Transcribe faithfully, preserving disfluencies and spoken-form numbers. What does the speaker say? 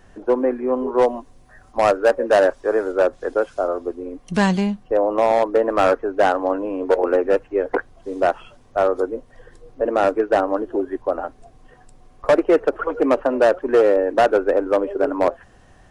دو میلیون رو موظفیم در اختیار وزارت بهداشت قرار بدیم. بله. که اونا بین مراکز درمانی با اولویتی که این بخش قرار دادیم بین مراکز درمانی توزیع کنن. کاری که اتفاقی که مثلا در طول بعد از الزامی شدن ماسک